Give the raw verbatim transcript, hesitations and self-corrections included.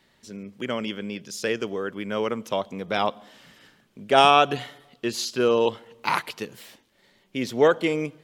And we don't even need to say the word. We know what I'm talking about. God is still active. He's working